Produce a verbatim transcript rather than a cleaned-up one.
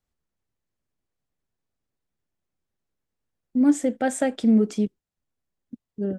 Moi, c'est pas ça qui me motive. Euh,